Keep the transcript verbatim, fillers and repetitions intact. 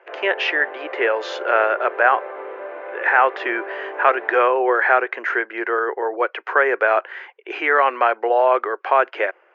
Can't share details uh, about how to how to go or how to contribute or, or what to pray about here on my blog or podcast.